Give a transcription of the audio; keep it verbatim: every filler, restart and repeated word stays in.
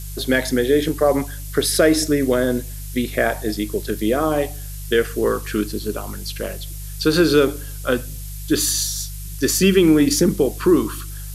this maximization problem precisely when V hat is equal to V I, therefore truth is a dominant strategy. So this is a, a deceivingly simple proof